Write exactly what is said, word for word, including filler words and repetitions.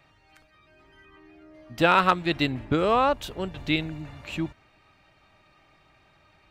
Da haben wir den Bird und den Cube.